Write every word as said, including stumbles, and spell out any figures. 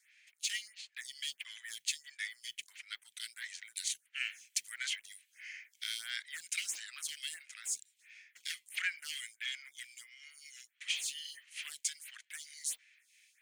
change the image, or we are changing the image of Nagokanda is leadership. Mm. To be honest with you. Uh, entrance, and that's my entrance. Every now and then, when you push fighting for things,